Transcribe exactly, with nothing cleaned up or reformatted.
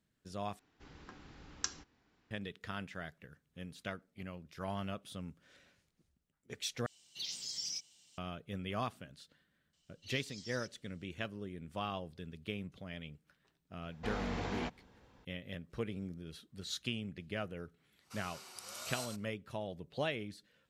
is off independent contractor and start, you know, drawing up some extra uh, in the offense. Uh, Jason Garrett's going to be heavily involved in the game planning uh, during the week and, and putting this, the scheme together. Now, Kellen may call the plays,